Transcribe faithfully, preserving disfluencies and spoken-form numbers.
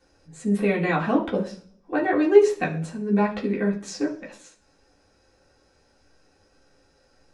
Since they are now helpless, why not release them and send them back to the Earth's surface?